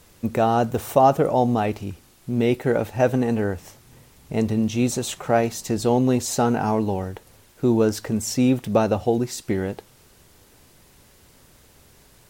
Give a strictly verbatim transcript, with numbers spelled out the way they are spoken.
God, the Father Almighty, maker of heaven and earth, and in Jesus Christ, his only Son, our Lord, who was conceived by the Holy Spirit,